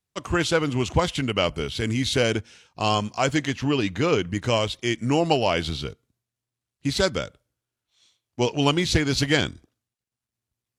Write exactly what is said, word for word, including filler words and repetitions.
Chris Evans was questioned about this, and he said, um, I think it's really good because it normalizes it. He said that. Well, well, let me say this again.